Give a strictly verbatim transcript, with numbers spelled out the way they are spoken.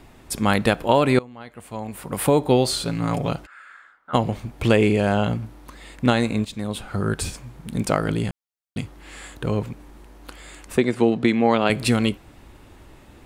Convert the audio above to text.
It's my D A B audio microphone for the vocals, and I'll uh, I'll play uh, Nine Inch Nails heard entirely. Though I think it will be more like Johnny